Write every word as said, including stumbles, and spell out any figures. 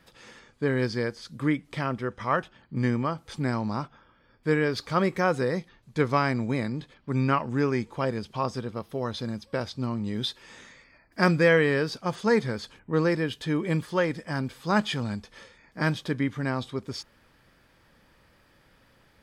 There is its Greek counterpart, pneuma, pneuma. There is kamikaze, divine wind, but not really quite as positive a force in its best-known use. And there is afflatus, related to inflate and flatulent, and to be pronounced with the